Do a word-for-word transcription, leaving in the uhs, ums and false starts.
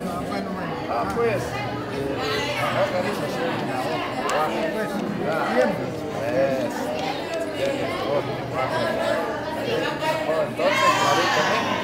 Ah, pues. Organiza certo na outra. É. Entonces, ahorita